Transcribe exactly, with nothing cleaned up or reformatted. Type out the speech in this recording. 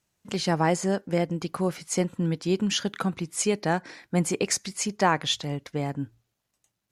Möglicherweise werden die Koeffizienten mit jedem Schritt komplizierter, wenn sie explizit dargestellt werden.